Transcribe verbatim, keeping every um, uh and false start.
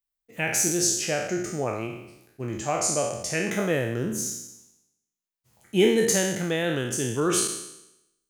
Exodus chapter twenty, when he talks about the Ten Commandments, in the Ten Commandments, in verse